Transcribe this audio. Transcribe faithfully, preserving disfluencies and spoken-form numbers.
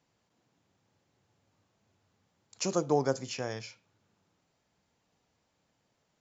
че так долго отвечаешь